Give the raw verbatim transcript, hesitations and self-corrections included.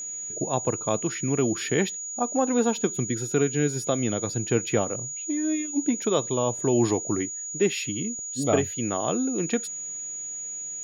cu uppercut-ul și nu reușești, acum trebuie să aștepți un pic să se regenereze stamina ca să încerci iară. Și e un pic ciudat la flow-ul jocului. Deși, spre da. final, începi